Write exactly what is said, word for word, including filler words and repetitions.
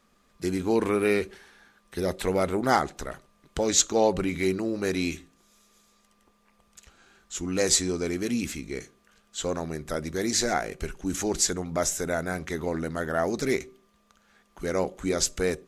devi correre che da trovare un'altra, poi scopri che i numeri sull'esito delle verifiche sono aumentati per I S A E, per cui forse non basterà neanche Colle Macrao tre, però qui aspetto